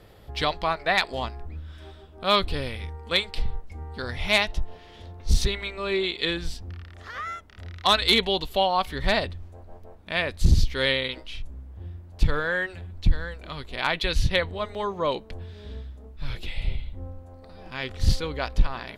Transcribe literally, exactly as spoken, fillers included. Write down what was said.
jump on that one. Okay, Link, your hat seemingly is unable to fall off your head. That's strange. Turn, turn. Okay, I just have one more rope. Okay, I still got time.